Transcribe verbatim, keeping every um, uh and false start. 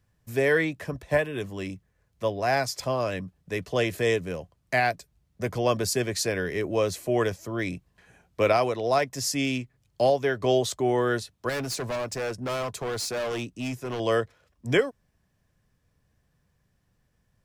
very competitively the last time they played Fayetteville at the Columbus Civic Center. It was four to three. But I would like to see all their goal scorers, Brandon Cervantes, Niall Torricelli, Ethan Alert, they're